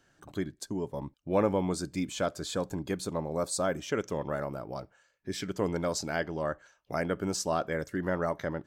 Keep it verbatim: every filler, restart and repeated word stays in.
completed two of them. One of them was a deep shot to Shelton Gibson on the left side. He should have thrown right on that one. He should have thrown the Nelson Aguilar, lined up in the slot. They had a three-man route coming.